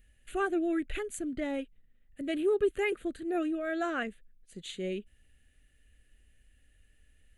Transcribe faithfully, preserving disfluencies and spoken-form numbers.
"Father will repent some day, and then he will be thankful to know you are alive," said she.